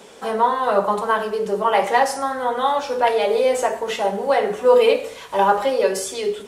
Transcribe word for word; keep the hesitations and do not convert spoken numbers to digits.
Vraiment, euh, quand on arrivait devant la classe, non, non, non, je veux pas y aller, elle s'accrochait à nous, elle pleurait. Alors après, il y a aussi euh, toute